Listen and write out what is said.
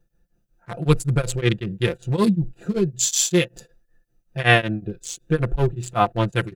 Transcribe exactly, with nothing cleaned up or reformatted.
what's the best way to get gifts? Well, you could sit and spin a Pokestop once every